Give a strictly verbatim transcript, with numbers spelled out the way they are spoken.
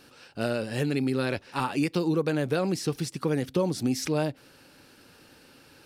Henry Miller. A je to urobené veľmi sofistikovane v tom zmysle,